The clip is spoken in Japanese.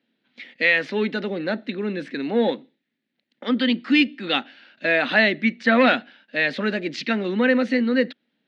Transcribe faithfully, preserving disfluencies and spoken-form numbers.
えー、そういったところになってくるんですけども、本当にクイックが、えー、速いピッチャーは、えー、それだけ時間が生まれませんので、